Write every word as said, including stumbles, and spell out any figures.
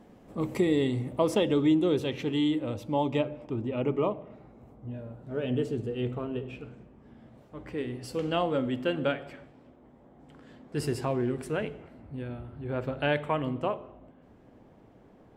Okay, outside the window is actually a small gap to the other block. Yeah, alright, and this is the aircon ledge. Okay, so now when we turn back, this is how it looks like. Yeah, you have an aircon on top.